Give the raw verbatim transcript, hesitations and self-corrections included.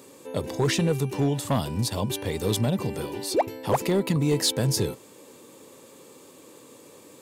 A portion of the pooled funds helps pay those medical bills. Healthcare can be expensive.